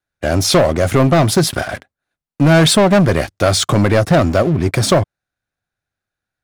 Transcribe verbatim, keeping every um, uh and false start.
En saga från Bamses värld. När sagan berättas kommer det att hända olika saker.